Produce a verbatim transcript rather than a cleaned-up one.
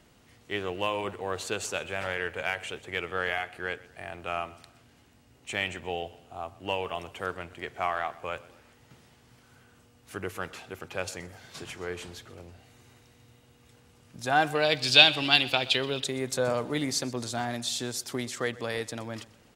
either load or assist that generator to actually to get a very accurate and um, changeable uh, load on the turbine to get power output for different different testing situations. Go ahead. Design for design for manufacturability. It's a really simple design. It's just three straight blades and a wind